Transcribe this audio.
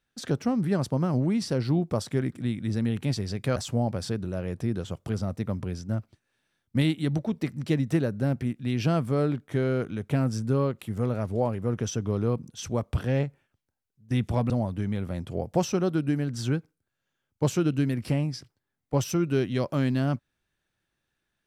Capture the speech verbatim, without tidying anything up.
Ce que Trump vit en ce moment, oui, ça joue parce que les, les, les Américains, c'est que la swamp essaie de l'arrêter, de se représenter comme président. Mais il y a beaucoup de technicalité là-dedans, puis les gens veulent que le candidat qu'ils veulent avoir, ils veulent que ce gars-là soit prêt des problèmes en deux mille vingt-trois. Pas ceux-là de deux mille dix-huit, pas ceux de deux mille quinze, pas ceux d'il y a un an.